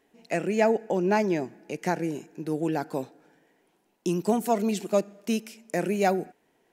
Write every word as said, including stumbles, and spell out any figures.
herri hau onaino ekarri dugulako. Inkonformismotik herri hau